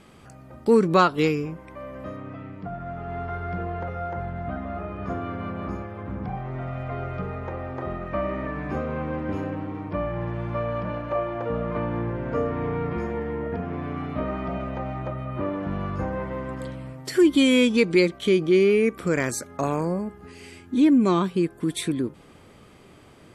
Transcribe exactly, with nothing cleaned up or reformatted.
قورباغه. توی یه برکه پر از آب یه ماهی کوچولو